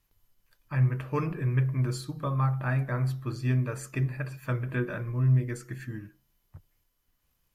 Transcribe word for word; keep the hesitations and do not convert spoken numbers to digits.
Ein mit Hund inmitten des Supermarkteingangs posierender Skinhead vermittelt ein mulmiges Gefühl.